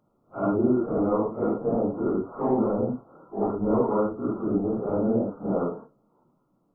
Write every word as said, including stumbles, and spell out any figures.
I'm used to note that answer is full length with no voice between it and the next note.